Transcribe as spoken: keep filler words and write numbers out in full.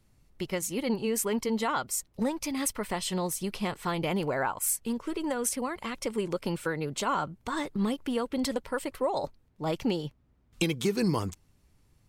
Because you didn't use LinkedIn Jobs. LinkedIn has professionals you can't find anywhere else, including those who aren't actively looking for a new job, but might be open to the perfect role, like me. In a given month,